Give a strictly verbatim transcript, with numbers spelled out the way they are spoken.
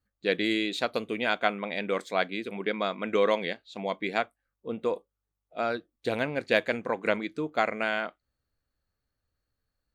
Jadi saya tentunya akan meng-endorse lagi, kemudian mendorong ya semua pihak untuk uh, jangan ngerjakan program itu karena